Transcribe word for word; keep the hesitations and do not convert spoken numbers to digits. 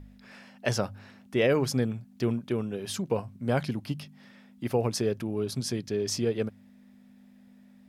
Altså, det er jo sådan en, det er jo en, det er jo en super mærkelig logik i forhold til, at du sådan set uh, siger, jamen,